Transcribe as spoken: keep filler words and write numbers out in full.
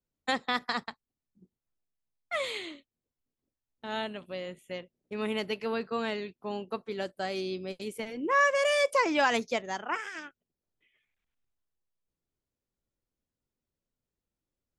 Ah, no puede ser. Imagínate que voy con el, con un copiloto ahí y me dice, no, derecha, y yo a la izquierda, ¡ra!